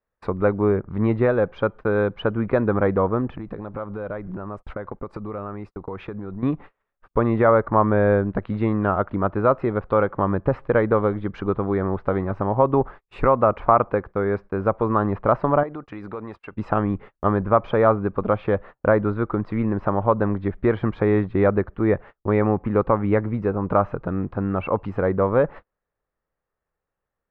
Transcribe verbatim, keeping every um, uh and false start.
odległy w niedzielę przed, przed weekendem rajdowym, czyli tak naprawdę rajd dla nas trwa jako procedura na miejscu około siedmiu dni. W poniedziałek mamy taki dzień na aklimatyzację, we wtorek mamy testy rajdowe, gdzie przygotowujemy ustawienia samochodu. Środa, czwartek to jest zapoznanie z trasą rajdu, czyli zgodnie z przepisami mamy dwa przejazdy po trasie rajdu zwykłym cywilnym samochodem, gdzie w pierwszym przejeździe ja dyktuję mojemu pilotowi, jak widzę tą trasę, ten, ten nasz opis rajdowy.